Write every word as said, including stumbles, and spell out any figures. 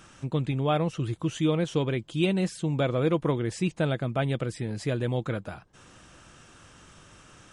Continuaron sus discusiones sobre quién es un verdadero progresista en la campaña presidencial demócrata.